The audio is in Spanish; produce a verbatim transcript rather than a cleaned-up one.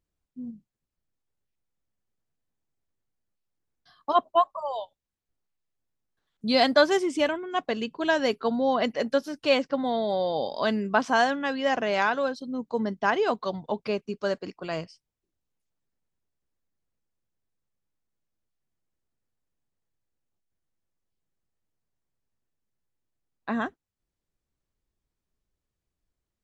Mm. ¡Oh, a poco! Yo, entonces hicieron una película de cómo, ent- entonces, ¿qué es como en, basada en una vida real o es un documentario o, cómo- o qué tipo de película es? Ajá.